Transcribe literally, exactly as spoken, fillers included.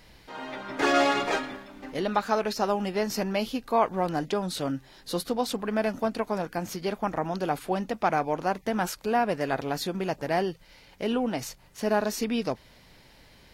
El embajador estadounidense en México, Ronald Johnson, sostuvo su primer encuentro con el canciller Juan Ramón de la Fuente para abordar temas clave de la relación bilateral. El lunes será recibido